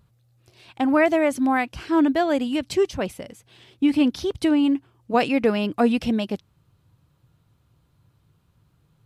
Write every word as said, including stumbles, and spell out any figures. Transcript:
And where there is more accountability, you have two choices. You can keep doing what you're doing, or you can make a